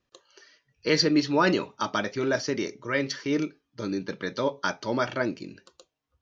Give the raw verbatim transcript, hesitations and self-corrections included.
Ese mismo año apareció en la serie Grange Hill, donde interpretó a Thomas Rankin.